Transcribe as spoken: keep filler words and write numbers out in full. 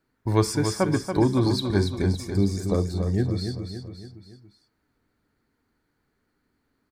Você sabe todos os presidentes dos Estados Unidos?